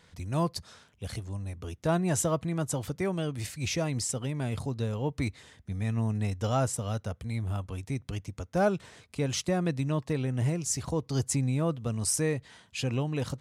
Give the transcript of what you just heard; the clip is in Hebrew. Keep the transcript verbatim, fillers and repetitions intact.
מדינות לכיוון בריטניה. שר הפנים הצרפתי אומר בפגישה עם שרים מהאיחוד האירופי, ממנו נעדרה שרת הפנים הבריטית פריטי פטל, כי על שתי המדינות לנהל שיחות רציניות בנושא שלום לחטופים